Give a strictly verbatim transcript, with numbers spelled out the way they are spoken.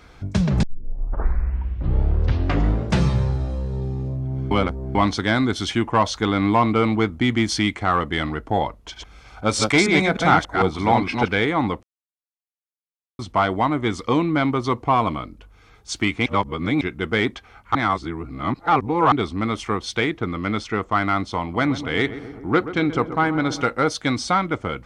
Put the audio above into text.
Well, once again, this is Hugh Croskill in London with B B C Caribbean Report. A scathing attack was launched today on the by one of his own members of Parliament. Speaking of the Ningit debate, Al-Burhan, as Minister of State in the Ministry of Finance on Wednesday, ripped into Prime Minister Erskine Sandiford